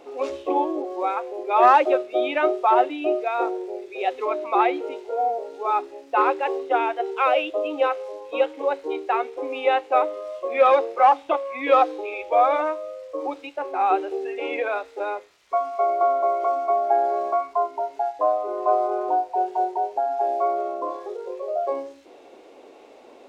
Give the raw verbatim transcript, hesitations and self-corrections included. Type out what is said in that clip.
com chuva, Gaia viram paliga, Pedros mais e curva, tagachadas, aitinhas, ias nuasitam miasa, ias prosta kiasiba, utitatadas liasa.